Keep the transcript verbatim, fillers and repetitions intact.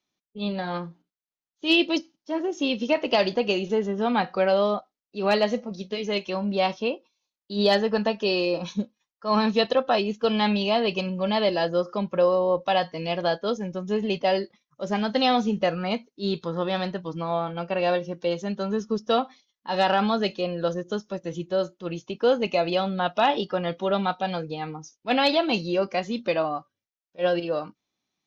Sí, no. Sí, pues ya sé, sí, fíjate que ahorita que dices eso me acuerdo, igual hace poquito hice de que un viaje y haz de cuenta que como me fui a otro país con una amiga de que ninguna de las dos compró para tener datos, entonces literal, o sea, no teníamos internet y pues obviamente pues no, no cargaba el G P S, entonces justo agarramos de que en los estos puestecitos turísticos de que había un mapa y con el puro mapa nos guiamos. Bueno, ella me guió casi, pero, pero digo.